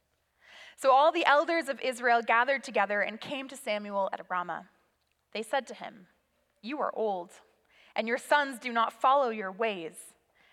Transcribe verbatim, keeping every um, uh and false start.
So all the elders of Israel gathered together and came to Samuel at Ramah. They said to him, "You are old, and your sons do not follow your ways.